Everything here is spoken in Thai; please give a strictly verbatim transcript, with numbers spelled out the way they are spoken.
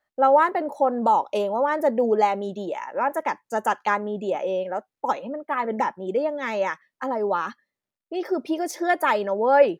แล้วว่านเป็นคนบอกเองว่าว่านจะดูแลมีเดียว่านจะกัดจะจัดการมีเดียเองแล้วปล่อยให้มันกลายเป็นแบบนี้ได้ยังไงอะอะไรวะนี่คือพี่ก็เชื่อใจนะเว้ย